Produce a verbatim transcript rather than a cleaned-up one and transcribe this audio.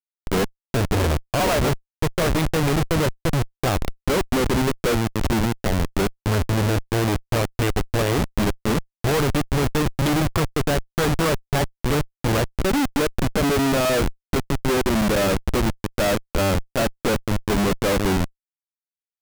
All right, let's start reading the news from the top. Nope, nobody was present this evening on the list. Mentioned in this morning's top table plane. Board of Equalization meeting pushed that trend for a tax list correction. Let them come in, uh, this is good and, uh,